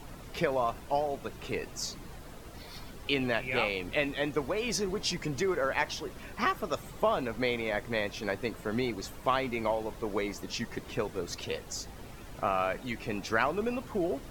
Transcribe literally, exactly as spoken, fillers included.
kill off all the kids in that yep. game. And and the ways in which you can do it are actually... Half of the fun of Maniac Mansion, I think, for me, was finding all of the ways that you could kill those kids. Uh, you can drown them in the pool,